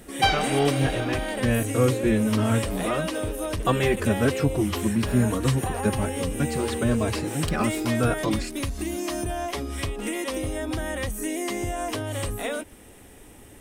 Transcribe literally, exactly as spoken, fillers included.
Yoğun emek ve özverinin ardından Amerika'da çok uluslu bir firmada hukuk departmanında çalışmaya başladım ki aslında alıştım.